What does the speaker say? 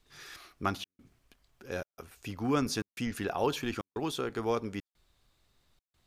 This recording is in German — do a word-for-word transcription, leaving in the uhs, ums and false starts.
Manche äh, Figuren sind viel, viel ausführlicher und größer geworden, wie